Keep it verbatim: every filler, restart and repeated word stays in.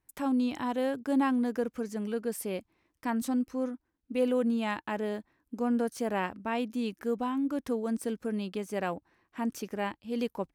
थावनि आरो गोनां नोगोरफोरजों लोगोसे कान्चनपुर, बेल'निया आरो गन्डचेरा बायदि गोबां गोथौ ओनसोलफोरनि गेजेराव हान्थिग्रा हेलिकप्टार